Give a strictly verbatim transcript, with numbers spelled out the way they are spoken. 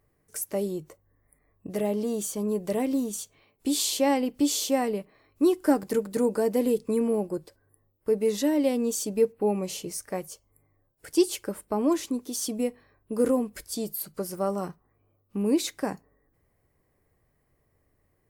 стоит. Дрались они, дрались, пищали, пищали, никак друг друга одолеть не могут. Побежали они себе помощи искать. Птичка в помощники себе гром птицу позвала. Мышка